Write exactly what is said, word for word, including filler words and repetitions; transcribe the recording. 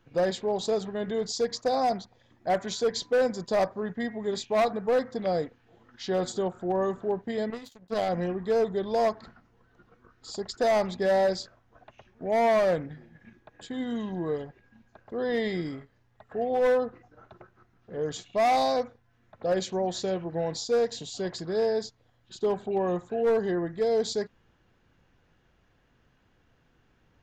Dice roll says we're going to do it six times. After six spins, the top three people get a spot in the break tonight. Show's still four oh four p m Eastern Time. Here we go. Good luck. Six times, guys. One, two, three, four. There's five. Dice roll said we're going six, so six it is. Still four oh four. Here we go. Six.